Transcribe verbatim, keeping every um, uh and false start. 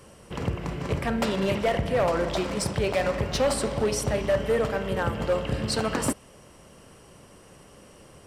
E cammini e gli archeologi ti spiegano che ciò su cui stai davvero camminando sono castelli